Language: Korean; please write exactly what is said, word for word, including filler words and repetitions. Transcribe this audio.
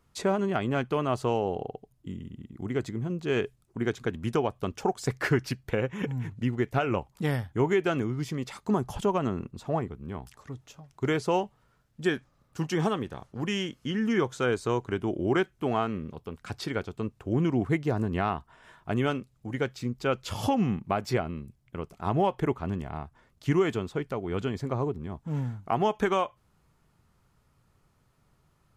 체하느냐 아니냐를 떠나서 이 우리가 지금 현재 우리가 지금까지 믿어왔던 초록색 그 지폐, 음. 미국의 달러, 예. 여기에 대한 의구심이 자꾸만 커져가는 상황이거든요. 그렇죠. 그래서 이제 둘 중에 하나입니다. 우리 인류 역사에서 그래도 오랫동안 어떤 가치를 가졌던 돈으로 회귀하느냐, 아니면 우리가 진짜 처음 맞이한 암호화폐로 가느냐, 기로에 전 서 있다고 여전히 생각하거든요. 음. 암호화폐가